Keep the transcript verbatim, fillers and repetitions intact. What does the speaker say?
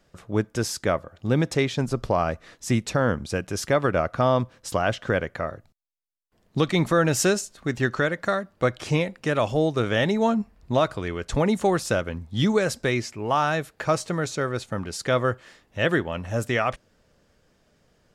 with Discover. Limitations apply. See terms at discover.com slash credit card. Looking for an assist with your credit card but can't get a hold of anyone? Luckily, with twenty-four seven U S-based live customer service from Discover, everyone has the option.